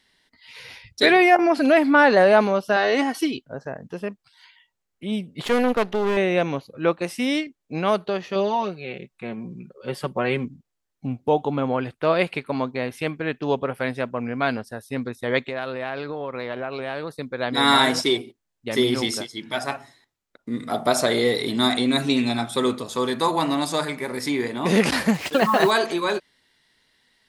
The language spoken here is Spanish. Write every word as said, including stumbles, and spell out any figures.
Pero Sí, digamos, no es mala, digamos, o sea, es así, o sea, entonces, y yo nunca tuve, digamos, lo que sí noto yo, que, que eso por ahí un poco me molestó, es que como que siempre tuvo preferencia por mi hermano, o sea, siempre si había que darle algo o regalarle algo, siempre era a mi ay, hermano sí, y a mí sí, sí, sí, nunca. sí, pasa, mm, pasa y, y no, y no es lindo en absoluto, sobre todo cuando no sos el que recibe, ¿no? Pero no, igual, igual.